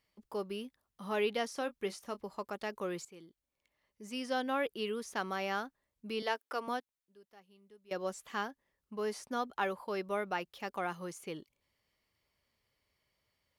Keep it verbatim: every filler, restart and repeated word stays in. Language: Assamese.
কবি হৰিদাসৰ পৃষ্ঠপোষকতা কৰিছিল, যিজনৰ ইৰুসামায়া বিলাক্কমত দুটা হিন্দু ব্যৱস্থা বৈষ্ণৱ আৰু শৈৱৰ ব্যাখ্যা কৰা হৈছিল।